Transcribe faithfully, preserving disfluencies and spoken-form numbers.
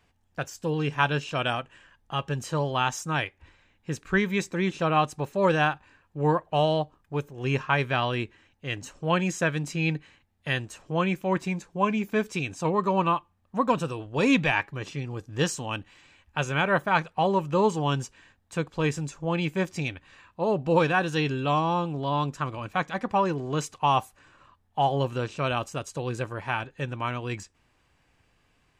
that Stoli had a shutout up until last night. His previous three shutouts before that were all with Lehigh Valley in twenty seventeen and twenty fourteen, twenty fifteen. So we're going on, we're going to the Wayback Machine with this one. As a matter of fact, all of those ones took place in twenty fifteen. Oh boy, that is a long, long time ago. In fact, I could probably list off all of the shutouts that Stoli's ever had in the minor leagues.